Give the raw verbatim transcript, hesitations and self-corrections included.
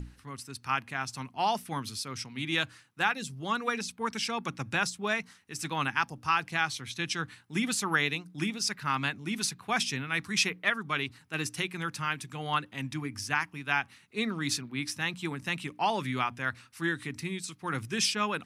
promotes this podcast on all forms of social media. That is one way to support the show, but the best way is to go on to Apple Podcasts or Stitcher, leave us a rating, leave us a comment, leave us a question, and I appreciate everybody that has taken their time to go on and do exactly that in recent weeks. Thank you, and thank you all of you out there for your continued support of this show and